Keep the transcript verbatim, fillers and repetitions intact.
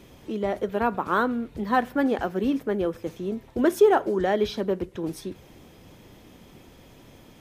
إلى إضراب عام نهار ثمانية أفريل ثمانية وثلاثين ومسيرة أولى للشباب التونسي.